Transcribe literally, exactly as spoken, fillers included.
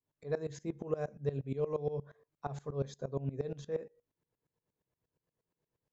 Era discípula del biólogo afroestadounidense